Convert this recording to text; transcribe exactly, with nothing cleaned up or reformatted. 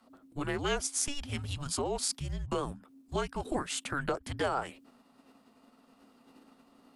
When I last seen him, he was all skin and bone, like a horse turned out to die.